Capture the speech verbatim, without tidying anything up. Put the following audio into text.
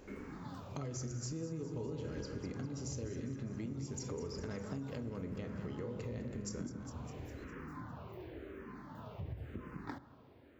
I sincerely apologize for the unnecessary inconveniences caused, and I thank everyone again for your care and concern.